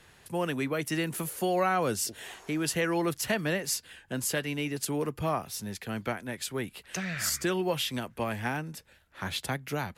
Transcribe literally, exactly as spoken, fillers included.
This morning we waited in for four hours. He was here all of ten minutes and said he needed to order parts and is coming back next week. Damn. Still washing up by hand. Hashtag drab.